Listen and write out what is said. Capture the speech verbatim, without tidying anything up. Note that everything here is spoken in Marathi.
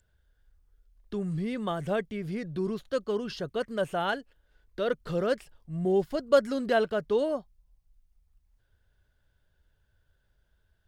तुम्ही माझा टीव्ही दुरुस्त करू शकत नसाल तर खरंच मोफत बदलून द्याल का तो?